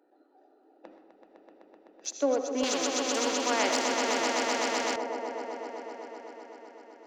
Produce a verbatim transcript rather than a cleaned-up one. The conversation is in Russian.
Что ты, тупая?